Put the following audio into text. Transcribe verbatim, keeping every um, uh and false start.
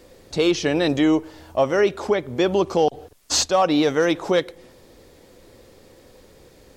and do a very quick biblical study, a very quick